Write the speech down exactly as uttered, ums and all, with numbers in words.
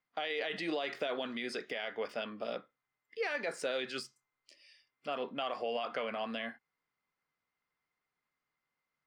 I, I do like that one music gag with him, but yeah, I guess so. It's just not a, not a whole lot going on there.